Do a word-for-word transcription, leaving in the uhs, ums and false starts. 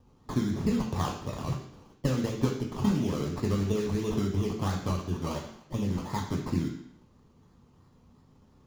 to his podcast, and they get the keywords, and then they listen to his podcast as well, and then you have to